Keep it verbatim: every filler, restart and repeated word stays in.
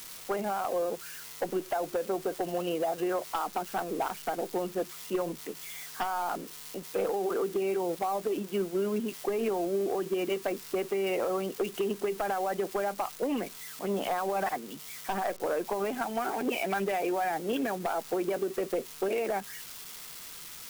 pues a o o pero que comunidad a pasan Lázaro Concepción a oyero va de yugu y cuello oyere paitepe o que fue paraguayo fuera pa ume oñe a guaraní a por el cobeja oñe mande ahí guaraní me va apoya de pepe fuera